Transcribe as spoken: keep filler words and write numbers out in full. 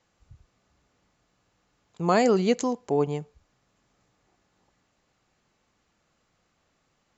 май литл пони